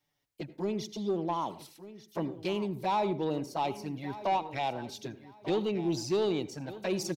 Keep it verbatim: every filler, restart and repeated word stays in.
it brings to your life, from gaining valuable insights into your thought patterns to building resilience in the face of